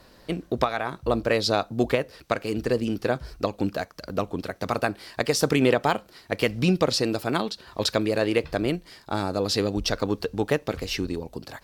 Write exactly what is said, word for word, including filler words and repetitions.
ho pagarà l'empresa Boquet perquè entra dintre del contracte, del contracte. Per tant, aquesta primera part, aquest vint per cent de fanals, els canviarà directament uh, de la seva butxaca Boquet perquè així ho diu el contracte.